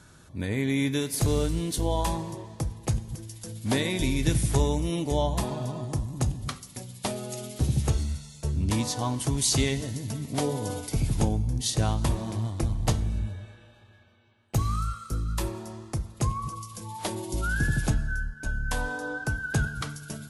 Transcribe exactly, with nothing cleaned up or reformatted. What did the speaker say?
美丽的村庄，美丽的风光，你常出现我的梦想。